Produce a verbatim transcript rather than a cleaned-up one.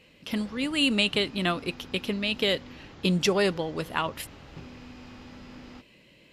can really make it, you know, it, it can make it enjoyable without